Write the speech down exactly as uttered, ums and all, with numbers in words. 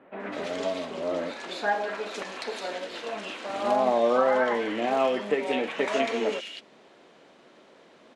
Alright, now we're taking the chicken from the